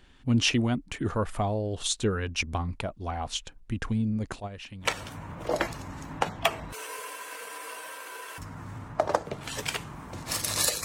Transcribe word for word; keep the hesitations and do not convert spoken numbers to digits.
when she went to her foul steerage bunk at last, between the clashing...